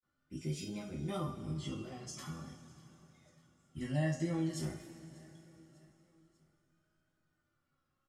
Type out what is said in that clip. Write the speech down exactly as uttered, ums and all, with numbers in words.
Because you never know when's your last time. Your last day on this earth.